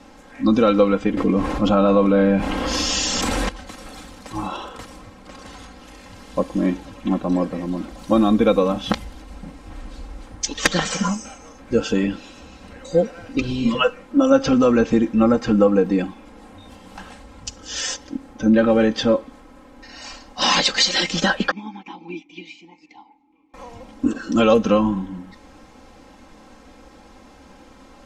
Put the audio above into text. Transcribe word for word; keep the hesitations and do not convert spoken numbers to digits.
No tira el doble círculo, o sea, la doble... Oh. Fuck me, no está muerta la mona. Bueno, han tirado todas. ¿Y tú te has tirado? Yo sí. Oh, y... No, no le he hecho el doble, cir... no le he hecho el doble, tío. Tendría que haber hecho... Ah, yo que se la he quitado. ¿Y cómo me ha matado Will, tío, si se la ha quitado? El otro.